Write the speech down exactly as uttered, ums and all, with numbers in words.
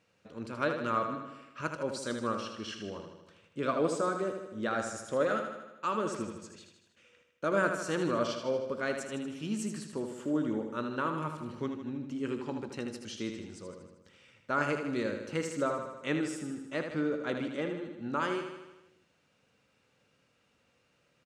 unterhalten haben, hat auf SEMrush geschworen. Ihre Aussage, ja, es ist teuer, aber es lohnt sich. Dabei hat SEMrush auch bereits ein riesiges Portfolio an namhaften Kunden, die ihre Kompetenz bestätigen sollten. Da hätten wir Tesla, Amazon, Apple, I B M, Nike,